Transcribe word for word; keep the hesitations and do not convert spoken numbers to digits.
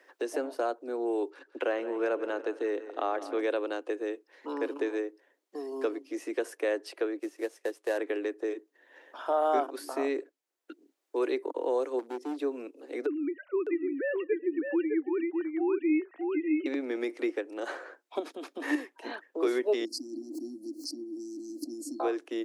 जैसे हम साथ में वो ड्राइंग वगैरह बनाते थे, आर्ट्स वगैरह बनाते थे, करते थे, कभी किसी का स्केच कभी किसी का स्केच तैयार कर लेते। हाँ, फिर उससे और एक और हॉबी थी जो एकदम भी मिमिक्री करना कोई भी टीचर बल्कि